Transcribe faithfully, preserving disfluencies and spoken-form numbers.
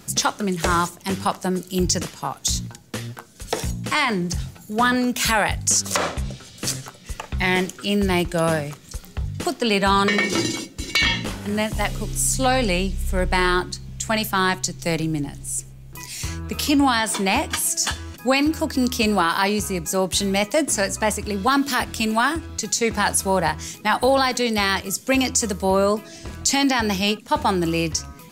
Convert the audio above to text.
Chop them in half and pop them into the pot. And one carrot. And in they go. Put the lid on and let that cook slowly for about twenty-five to thirty minutes. The quinoa's next. When cooking quinoa, I use the absorption method, so it's basically one part quinoa to two parts water. Now, all I do now is bring it to the boil, turn down the heat, pop on the lid,